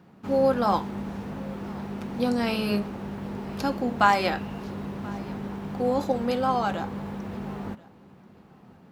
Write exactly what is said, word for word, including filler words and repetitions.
พูดหรอกยังไงถ้ากูไปอ่ะกูก็คงไม่รอดอ่ะ